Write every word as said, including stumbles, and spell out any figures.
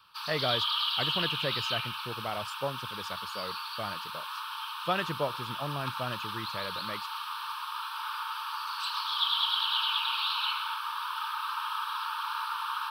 Hey guys, I just wanted to take a second to talk about our sponsor for this episode, Furniture Box. Furniture Box is an online furniture retailer that makes